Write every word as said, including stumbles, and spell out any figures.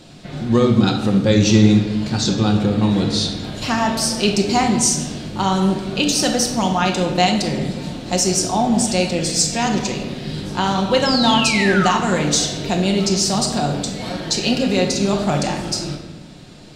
roadmap from Beijing, Casablanca and onwards? Perhaps it depends. Um, each service provider or vendor has its own stated strategy. Uh, whether or not you leverage community source code to incubate your product.